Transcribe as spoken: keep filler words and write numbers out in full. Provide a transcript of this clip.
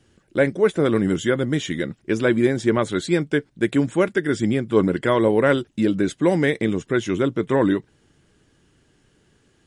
La encuesta de la Universidad de Michigan es la evidencia más reciente de que un fuerte crecimiento del mercado laboral y el desplome en los precios del petróleo